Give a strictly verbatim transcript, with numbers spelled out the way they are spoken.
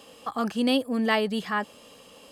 अघि नै उनलाई रिहा